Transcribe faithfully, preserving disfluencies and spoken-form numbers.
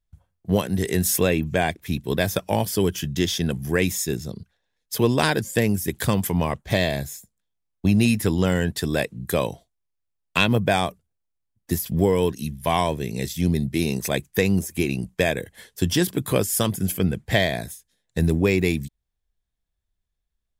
wanting to enslave black people. That's also a tradition of racism. So a lot of things that come from our past, we need to learn to let go. I'm about this world evolving as human beings, like things getting better. So just because something's from the past and the way they've